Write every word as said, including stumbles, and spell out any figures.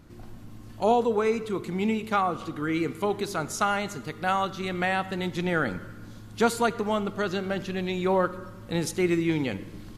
all the way to a community college degree and focus on science and technology and math and engineering, just like the one the President mentioned in New York in his State of the Union.